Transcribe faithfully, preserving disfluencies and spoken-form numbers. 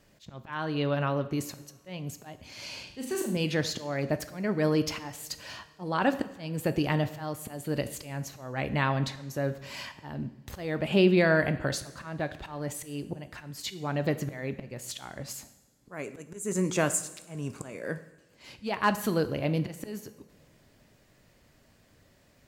value and all of these sorts of things. But this is a major story that's going to really test a lot of the things that the N F L says that it stands for right now in terms of um, player behavior and personal conduct policy when it comes to one of its very biggest stars. Right, like this isn't just any player. Yeah, absolutely. I mean, this is